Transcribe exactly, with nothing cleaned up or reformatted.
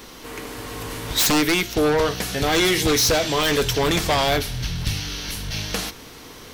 C V four, and I usually set mine to twenty-five.